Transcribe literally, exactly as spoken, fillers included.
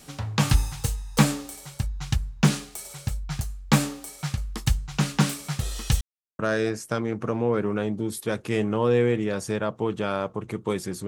Es también promover una industria que no debería ser apoyada porque pues es